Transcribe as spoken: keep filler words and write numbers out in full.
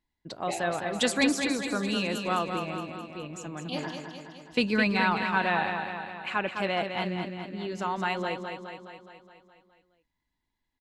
And also, yeah, so just rings true for me as well, being being someone who's yeah. figuring out how to how to pivot and use all my like